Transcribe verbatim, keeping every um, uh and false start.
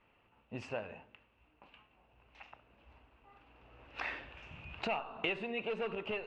이스라엘에. 자, 예수님께서 그렇게